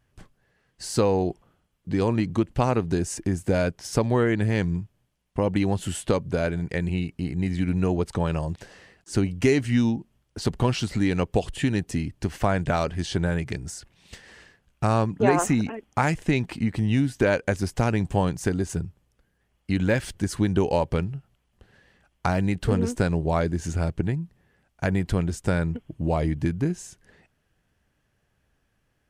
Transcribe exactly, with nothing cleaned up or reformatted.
So the only good part of this is that somewhere in him, probably he wants to stop that, and, and he, he needs you to know what's going on. So he gave you subconsciously an opportunity to find out his shenanigans. Um, yeah, Lacey, I, I think you can use that as a starting point. Say, listen, you left this window open. I need to mm-hmm. understand why this is happening. I need to understand why you did this.